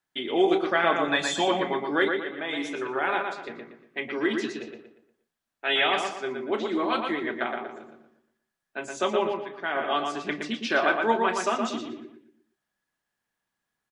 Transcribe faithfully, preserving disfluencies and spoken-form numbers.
All the crowd, when they saw him, were greatly amazed and ran up to him and greeted him. And he asked them, "What are you arguing about with them?" And someone from the crowd answered him, "Teacher, I brought my son to you."